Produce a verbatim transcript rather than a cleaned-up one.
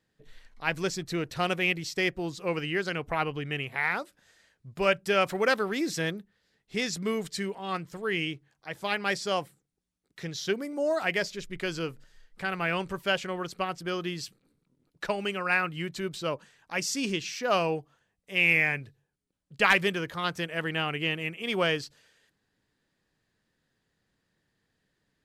I've listened to a ton of Andy Staples over the years. I know probably many have. But uh, for whatever reason, his move to On three, I find myself consuming more, I guess just because of kind of my own professional responsibilities combing around YouTube. So I see his show and dive into the content every now and again. And anyways,